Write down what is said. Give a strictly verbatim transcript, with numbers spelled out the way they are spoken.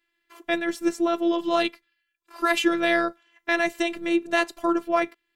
and there's this level of, like, pressure there, and I think maybe that's part of why